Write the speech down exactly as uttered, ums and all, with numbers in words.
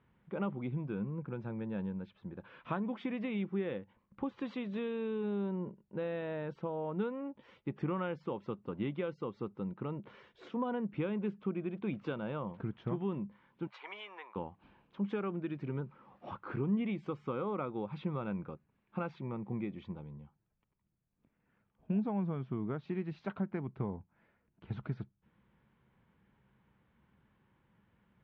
꽤나 보기 힘든 그런 장면이 아니었나 싶습니다. 한국 시리즈 이후에 포스트 시즌에서는 드러날 수 없었던, 얘기할 수 없었던 그런 수많은 비하인드 스토리들이 또 있잖아요. 그렇죠. 두 분 좀 재미있는 거, 청취자 여러분들이 들으면 와, 그런 일이 있었어요 라고 하실 만한 것 하나씩만 공개해 주신다면요. 홍성훈 선수가 시리즈 시작할 때부터 계속해서